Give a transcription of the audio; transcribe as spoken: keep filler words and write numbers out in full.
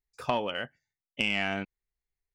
color. And